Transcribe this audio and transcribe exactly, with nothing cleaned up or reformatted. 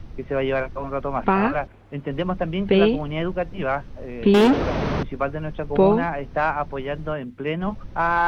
que se va a llevar a cabo un rato más. Pa, Ahora, entendemos también que P, la comunidad educativa, eh, la educación municipal de nuestra comuna, po, está apoyando en pleno a